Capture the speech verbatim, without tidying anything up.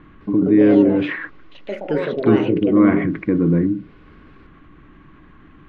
وديال قصة واحد كده دايما.